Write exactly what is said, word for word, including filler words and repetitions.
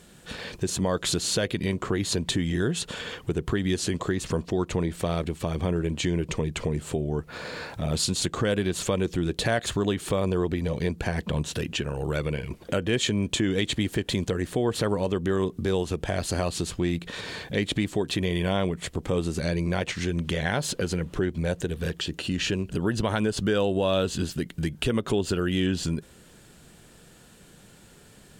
This marks the second increase in two years, with a previous increase from four twenty-five to five hundred in June of twenty twenty-four. Uh, since the credit is funded through the tax relief fund, there will be no impact on state general revenue. In addition to H B fifteen thirty-four, several other bill- bills have passed the House this week. H B fourteen eighty-nine, which proposes adding nitrogen gas as an improved method of execution. The reason behind this bill was is the, the chemicals that are used in